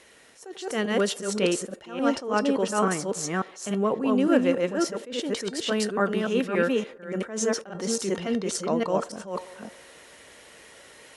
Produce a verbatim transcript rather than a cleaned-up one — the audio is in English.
Such tenets states of paleontological science, and what we knew of it was sufficient to explain our behavior in the presence of this stupendous Golgotha.